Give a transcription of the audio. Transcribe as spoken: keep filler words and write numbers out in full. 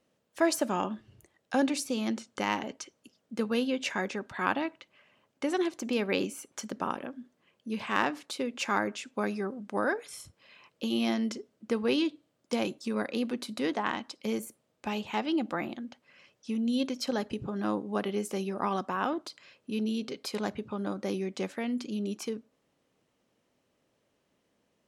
First of all, understand that the way you charge your product doesn't have to be a race to the bottom. You have to charge what you're worth, and the way you, that you are able to do that is by having a brand. You need to let people know what it is that you're all about. You need to let people know that you're different. You need to